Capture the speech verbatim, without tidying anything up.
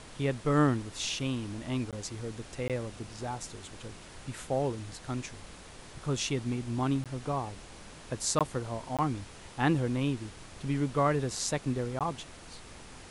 He had burned with shame and anger as he heard the tale of the disasters which had befallen his country, because she had made money her god, had suffered her army and her navy to be regarded as secondary objects.